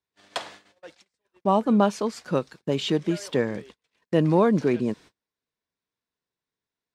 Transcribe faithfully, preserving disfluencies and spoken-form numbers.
While the mussels cook, they should be stirred. Then more ingredients